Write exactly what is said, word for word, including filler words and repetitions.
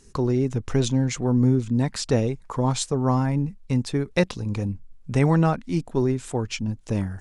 Luckily, the prisoners were moved next day across the Rhine into Ettlingen. They were not equally fortunate there.